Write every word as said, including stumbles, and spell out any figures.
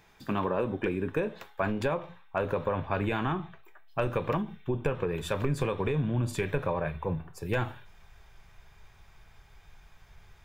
பண்ணக்கூடாது, புக்கில் இருக்குது. பஞ்சாப், அதுக்கப்புறம் ஹரியானா, அதுக்கப்புறம் உத்தரப்பிரதேஷ் அப்படின்னு சொல்லக்கூடிய மூணு ஸ்டேட்டை கவர் ஆகிருக்கும். சரியா?